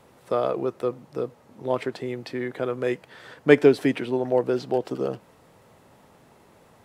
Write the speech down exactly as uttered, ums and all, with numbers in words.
uh, with the, the launcher team to kind of make make those features a little more visible to the